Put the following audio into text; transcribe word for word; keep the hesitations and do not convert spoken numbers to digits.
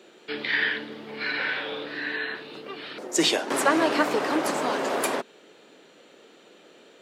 Sicher. Zweimal Kaffee, komm sofort.